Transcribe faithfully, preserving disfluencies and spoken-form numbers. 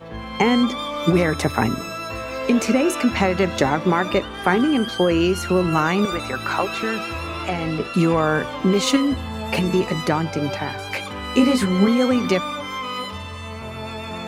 and where to find them. In today's competitive job market, finding employees who align with your culture and your mission can be a daunting task. It is really difficult.